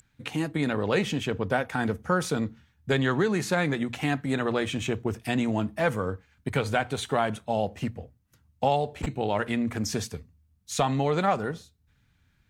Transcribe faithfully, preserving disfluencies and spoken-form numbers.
can't be in a relationship with that kind of person, then you're really saying that you can't be in a relationship with anyone ever, because that describes all people. All people are inconsistent, some more than others.